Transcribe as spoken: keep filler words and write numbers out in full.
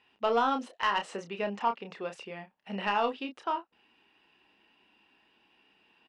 Balaam's ass has begun talking to us here. And how he talked?